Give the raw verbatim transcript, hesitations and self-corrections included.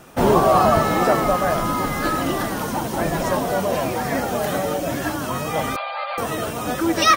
下不到麦了，哎，下不到麦了。